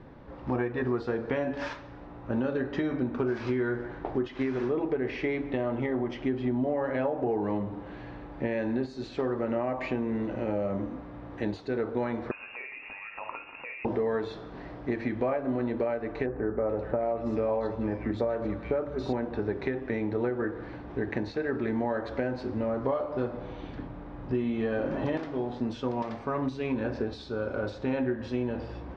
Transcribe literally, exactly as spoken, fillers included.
what I did was I bent another tube and put it here, which gave it a little bit of shape down here, which gives you more elbow room. And this is sort of an option um, instead of going for doors. If you buy them when you buy the kit, they're about a thousand dollars, and if you buy them subsequent to the kit being delivered, they're considerably more expensive. Now I bought the the uh, handles and so on from Zenith. It's uh, a standard Zenith